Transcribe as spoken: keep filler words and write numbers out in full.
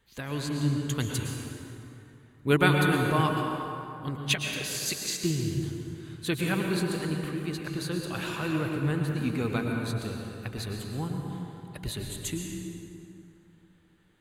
thousand twenty. We're about to embark on chapter sixteen. So if you haven't listened to any previous episodes, I highly recommend that you go back and listen to episodes one, episodes two,